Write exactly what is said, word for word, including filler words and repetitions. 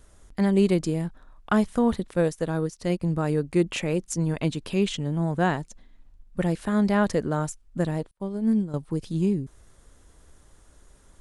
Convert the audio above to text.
And Alida, dear, I thought at first that I was taken by your good traits and your education and all that, but I found out at last that I had fallen in love with you.